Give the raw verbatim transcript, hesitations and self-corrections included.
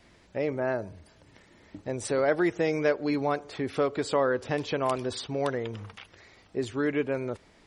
Amen. And so everything that we want to focus our attention on this morning is rooted in the